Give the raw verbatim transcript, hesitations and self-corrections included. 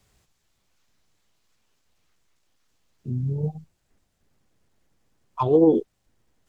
Hmm, Aku